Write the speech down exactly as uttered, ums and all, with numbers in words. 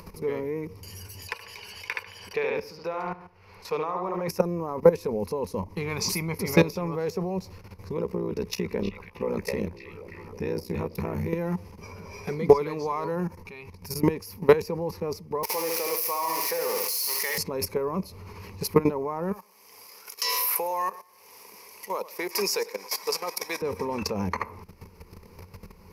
Okay. Okay, this is done. So now I'm gonna make some uh, vegetables also. You're gonna steam a few steam vegetables? some vegetables. So we're gonna put it with the chicken. chicken. Okay. This you have to have here. Boiling vegetable. water. Okay. This mixed vegetables has broccoli, cauliflower, and carrots. Okay. Sliced carrots. Just put in the water for what? fifteen seconds. Doesn't have to be there for a long time.